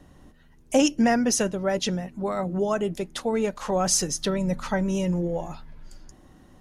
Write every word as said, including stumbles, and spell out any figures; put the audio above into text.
Eight members of the regiment were awarded Victoria Crosses during the Crimean War.